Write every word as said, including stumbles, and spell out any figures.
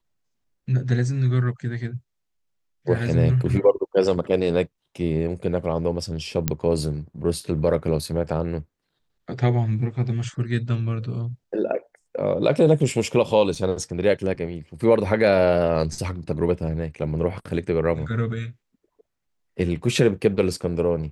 لا ده لازم نجرب كده كده. ده روح لازم نروح هناك، وفي نجرب. برضه كذا مكان هناك ممكن ناكل عندهم، مثلا الشاب كاظم، بروست البركة لو سمعت عنه. آه طبعا بروكا ده مشهور جدا برضو اه. الأكل آه، الأكل هناك مش مشكلة خالص يعني، اسكندرية أكلها جميل. وفي برضه حاجة أنصحك بتجربتها هناك لما نروح، خليك تجربها. نجرب ايه؟ الكشري بالكبدة الاسكندراني.